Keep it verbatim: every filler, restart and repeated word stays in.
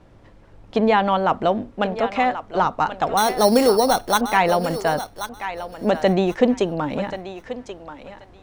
กินยานอนหลับแล้วมันก็แค่หลับอะแต่ว่าเราไม่รู้ว่าแบบร่างกายเรามันจะมันจะดีขึ้นจริงไหมมันจะดีขึ้นจริงไหม